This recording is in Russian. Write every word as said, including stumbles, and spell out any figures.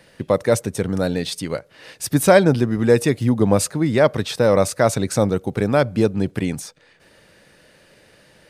Подкаста «Терминальное чтиво». Специально для библиотек Юга Москвы я прочитаю рассказ Александра Куприна «Бедный принц».